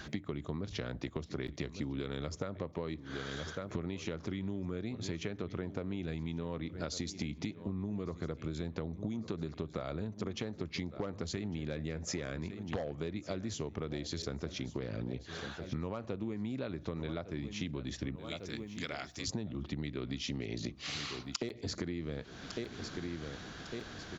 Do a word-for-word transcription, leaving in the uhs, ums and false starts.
piccoli commercianti costretti a chiudere. La stampa poi fornisce altri numeri: seicentotrentamila i minori assistiti, un numero che rappresenta un quinto del totale, trecentocinquantaseimila gli anziani poveri al di sopra dei sessantacinque anni, novantaduemila le tonnellate di cibo distribuite gratis negli ultimi dodici mesi. E scrive, e scrive, e scrive